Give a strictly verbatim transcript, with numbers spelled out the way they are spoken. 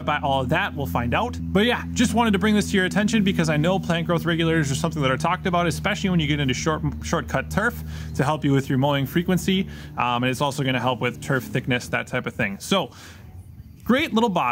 about all of that, we'll find out. But yeah, just wanted to bring this to your attention because I know plant growth regulators are something that are talked about, especially when you get into short shortcut turf to help you with your mowing frequency. Um, and it's also going to help with turf thickness, that type of thing. So great little bottle.